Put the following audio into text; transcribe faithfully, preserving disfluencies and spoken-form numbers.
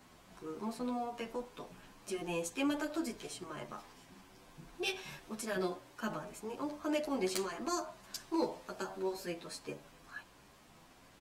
もうそのままペコッと充電してまた閉じてしまえば、でこちらのカバーですねをはめ込んでしまえばもうまた防水として